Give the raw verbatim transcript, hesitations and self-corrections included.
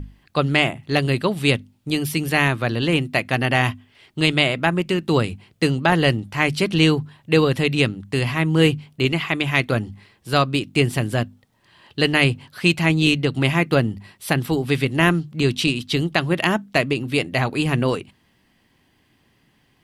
Còn mẹ là người gốc Việt nhưng sinh ra và lớn lên tại Canada. Người mẹ ba mươi tư tuổi, từng ba lần thai chết lưu, đều ở thời điểm từ hai mươi đến hai mươi hai tuần do bị tiền sản giật. Lần này, khi thai nhi được mười hai tuần, sản phụ về Việt Nam điều trị chứng tăng huyết áp tại Bệnh viện Đại học Y Hà Nội.